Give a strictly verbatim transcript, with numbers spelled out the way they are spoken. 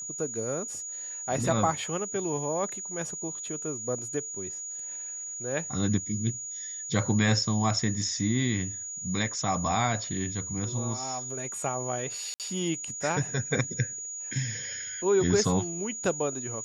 escuta Guns, aí se Ah, apaixona pelo rock e começa a curtir outras bandas depois, né? aí depois já começam a A C/D C, Black Sabbath, já começam Ah, uns. Black Sabbath é chique, tá? Ô, eu Eles conheço são. muita banda de rock.